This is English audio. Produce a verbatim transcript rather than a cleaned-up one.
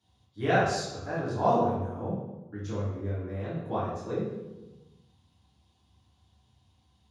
Yes, but that is all I know, rejoined the young man quietly.